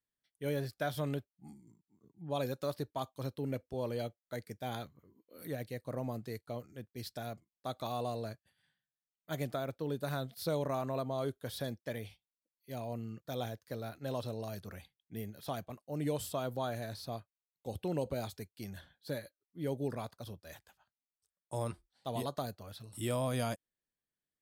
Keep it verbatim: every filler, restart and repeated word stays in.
Joo, ja siis tässä on nyt valitettavasti pakko se tunnepuoli ja kaikki tämä jääkiekkoromantiikka nyt pistää taka-alalle. McIntyre tuli tähän seuraan olemaan ykkössentteri ja on tällä hetkellä nelosen laituri, niin Saipan on jossain vaiheessa kohtuun nopeastikin se joku ratkaisu tehtävä. On. Tavalla ja, tai toisella. Joo, ja